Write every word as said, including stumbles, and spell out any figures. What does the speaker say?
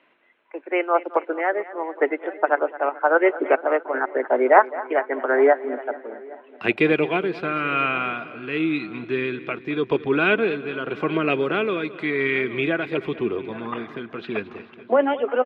que cree nuevas oportunidades, nuevos derechos para los trabajadores y que acabe con la precariedad y la temporalidad en nuestra provincia. ¿Hay que derogar esa ley del Partido Popular, de la reforma laboral, o hay que mirar hacia el futuro, como dice el presidente? Bueno, yo creo